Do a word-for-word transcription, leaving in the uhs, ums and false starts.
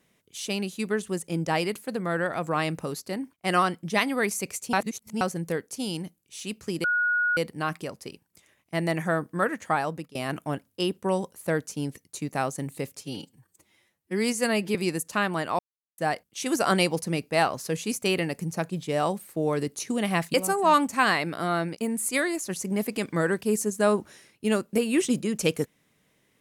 Shayna Hubers was indicted for the murder of Ryan Poston, and on January sixteenth, twenty thirteen, she pleaded not guilty. And then her murder trial began on April thirteenth, two thousand fifteen. The reason I give you this timeline also is that she was unable to make bail, so she stayed in a Kentucky jail for the two and a half years. It's a long time. Um, in serious or significant murder cases, though, you know, they usually do take a